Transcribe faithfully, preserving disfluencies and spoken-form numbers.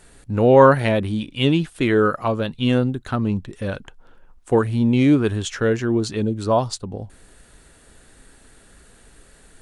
nor had he any fear of an end coming to it, for he knew that his treasure was inexhaustible.